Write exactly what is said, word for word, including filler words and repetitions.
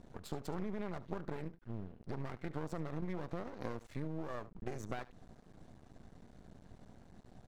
But so it's only been an upward trend. Hmm. The market थोड़ा सा नरम भी हुआ था a few uh, days back.